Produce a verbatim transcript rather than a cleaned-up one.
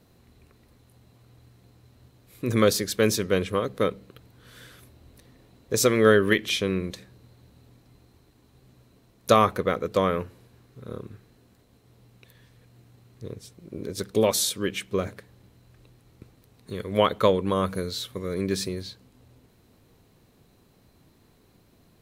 the most expensive benchmark, but there's something very rich and dark about the dial. Um, it's, it's a gloss rich black. You know, white gold markers for the indices.